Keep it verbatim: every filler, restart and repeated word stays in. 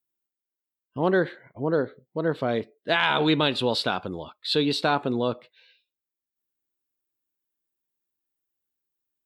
I wonder, I wonder, wonder if I, ah, we might as well stop and look. So you stop and look.